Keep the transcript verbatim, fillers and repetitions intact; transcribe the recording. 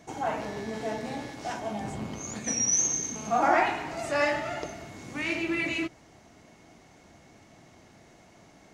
Right, that one hasn't. Alright, so really, really